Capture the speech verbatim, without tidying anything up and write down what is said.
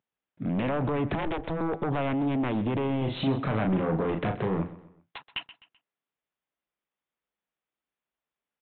Mĩrongo ĩtandatũ ũgayanie na igĩrĩ ciũkaga mĩrongo ĩtatũ.